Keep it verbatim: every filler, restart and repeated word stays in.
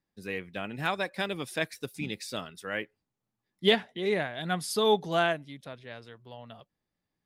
they've done and how that kind of affects the Phoenix Suns, right? Yeah, yeah, yeah. And I'm so glad Utah Jazz are blown up.